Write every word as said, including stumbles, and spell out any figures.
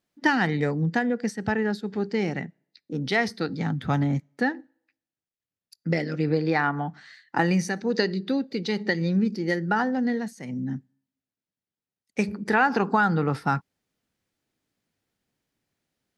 Taglio, un taglio che separi dal suo potere. Il gesto di Antoinette, beh, lo riveliamo, all'insaputa di tutti getta gli inviti del ballo nella Senna. E tra l'altro quando lo fa?